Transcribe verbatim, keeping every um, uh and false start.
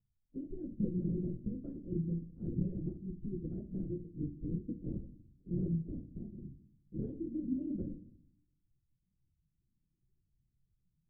We can also know that different agents are there to help you choose the right coverage with full support twenty-four seven. Like a good neighbor.